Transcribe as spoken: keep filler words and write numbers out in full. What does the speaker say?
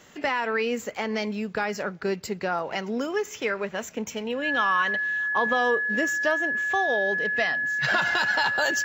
batteries, and then you guys are good to go. And Lou is here with us, continuing on. Although this doesn't fold, it bends.